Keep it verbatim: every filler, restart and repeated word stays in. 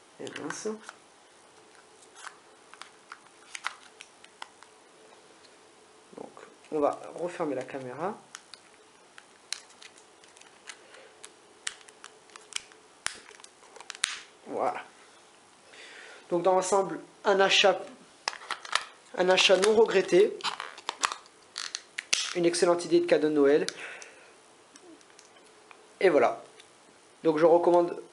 Teraz. Donc, on va refermer la caméra. Voilà. Donc dans l'ensemble, un achat, un achat non regretté. Une excellente idée de cadeau de Noël. Et voilà. Donc je recommande